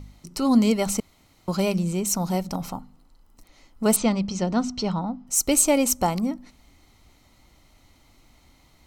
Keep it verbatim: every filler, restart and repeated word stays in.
tourner vers ses pour réaliser son rêve d'enfant. Voici un épisode inspirant, spécial Espagne,